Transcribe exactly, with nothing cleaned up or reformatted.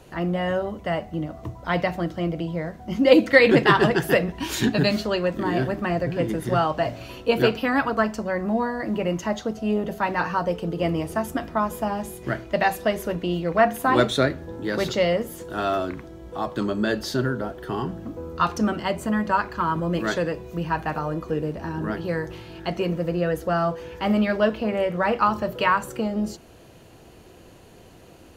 I know that, you know, I definitely plan to be here in eighth grade with Alex and eventually with my yeah. with my other kids as well. But if yep. a parent would like to learn more and get in touch with you to find out how they can begin the assessment process, right. the best place would be your website. Website, yes. Which is? Uh, optimum ed center dot com. optimum ed center dot com. We'll make right. sure that we have that all included um, right. here at the end of the video as well. And then you're located right off of Gaskins.